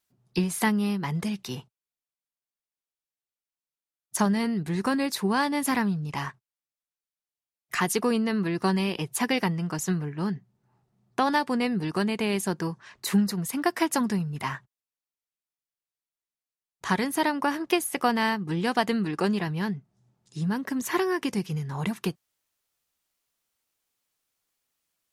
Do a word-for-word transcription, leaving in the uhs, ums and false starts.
일상에 만들기. 저는 물건을 좋아하는 사람입니다. 가지고 있는 물건에 애착을 갖는 것은 물론 떠나보낸 물건에 대해서도 종종 생각할 정도입니다. 다른 사람과 함께 쓰거나 물려받은 물건이라면 이만큼 사랑하게 되기는 어렵겠죠.